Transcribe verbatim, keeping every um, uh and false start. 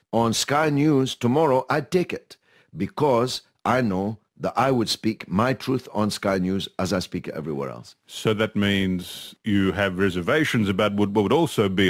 on Sky News tomorrow, I'd take it because I know that I would speak my truth on Sky News as I speak everywhere else. So that means you have reservations about what would also be